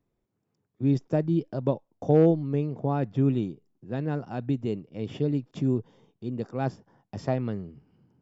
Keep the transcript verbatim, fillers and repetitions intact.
we studied about Koh Mui Hiang Julie Zainal Abidin and Shirley Chew in the class assignment